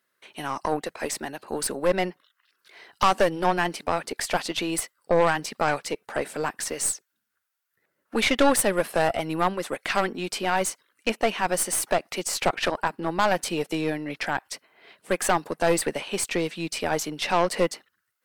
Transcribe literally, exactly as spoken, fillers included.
in our older postmenopausal women, other non-antibiotic strategies, or antibiotic prophylaxis. We should also refer anyone with recurrent U T Is if they have a suspected structural abnormality of the urinary tract, for example those with a history of U T Is in childhood,